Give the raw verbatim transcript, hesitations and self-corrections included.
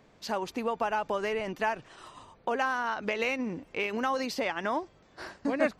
exhaustivo para poder entrar. Hola, Belén, eh, una odisea, ¿no? Bueno, es,